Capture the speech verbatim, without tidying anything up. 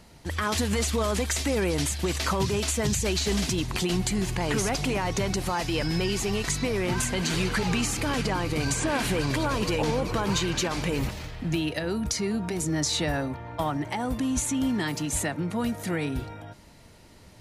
An out-of-this-world experience with Colgate Sensation Deep Clean Toothpaste. Correctly identify the amazing experience and you could be skydiving, surfing, gliding or bungee jumping. The O two Business Show on L B C ninety-seven point three.